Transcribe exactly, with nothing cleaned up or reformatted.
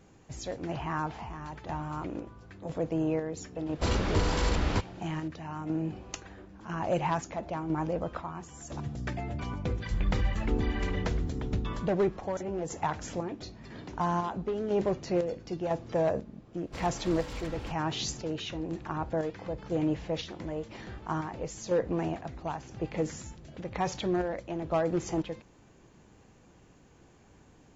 I certainly have had, um, over the years, been able to do that. And um, uh, it has cut down my labor costs. The reporting is excellent. Uh, being able to, to get the, the customer through the cash station uh, very quickly and efficiently uh, is certainly a plus, because the customer in a garden center